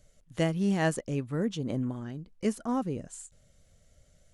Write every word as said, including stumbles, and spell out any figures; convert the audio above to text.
That he has a virgin in mind is obvious.